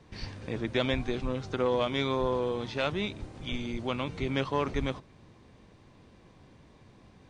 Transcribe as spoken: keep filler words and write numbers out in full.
Efectivamente es nuestro amigo Xavi y bueno, qué mejor, qué mejor